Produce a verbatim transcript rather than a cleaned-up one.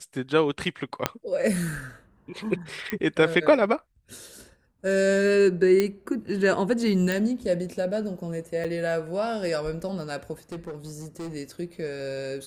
C'était déjà au triple, quoi. Ouais. Et t'as fait quoi Euh, là-bas? euh, bah écoute, j'ai- en fait j'ai une amie qui habite là-bas, donc on était allé la voir et en même temps on en a profité pour visiter des trucs, euh,